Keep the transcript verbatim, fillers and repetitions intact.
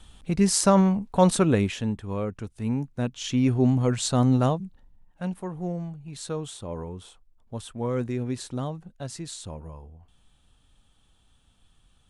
It is some consolation to her to think that she whom her son loved, and for whom he so sorrows, was worthy of his love as his sorrow.